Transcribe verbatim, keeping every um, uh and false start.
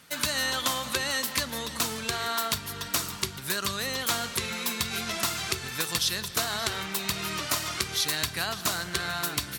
ועובד כמו כולם ורואה עתיד וחושב תמיד שהכוונה